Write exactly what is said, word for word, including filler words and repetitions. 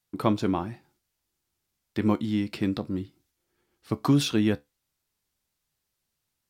Kom til mig. Det må I ikke hindre dem i. For Guds rige er